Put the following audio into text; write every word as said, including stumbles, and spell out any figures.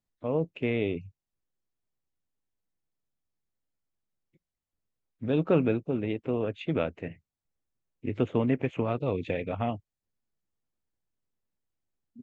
Okay. बिल्कुल बिल्कुल, ये तो अच्छी बात है। ये तो सोने पे सुहागा हो जाएगा, हाँ।